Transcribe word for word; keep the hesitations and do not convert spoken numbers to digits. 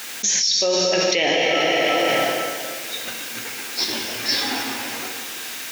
spoke of death.